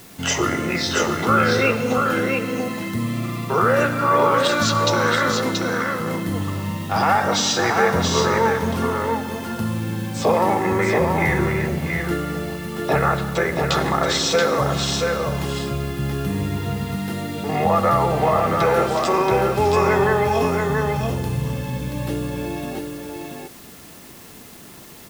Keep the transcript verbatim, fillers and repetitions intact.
Trees to bring, red roses too. I see them grow for me and you, and I think to myself, what a wonderful world.